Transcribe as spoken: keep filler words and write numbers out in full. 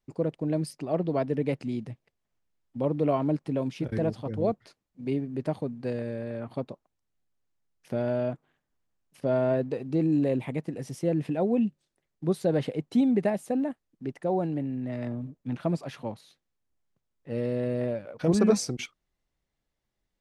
الكرة تكون لمست الارض وبعدين رجعت لايدك. برضو لو عملت لو مشيت ايوه ثلاث خطوات فاهمك. بي- بتاخد آه، خطأ. ف فدي الحاجات الأساسية اللي في الأول. بص يا باشا، التيم بتاع السلة بيتكون من آه، من خمس أشخاص. آه، خمسة كله. بس مش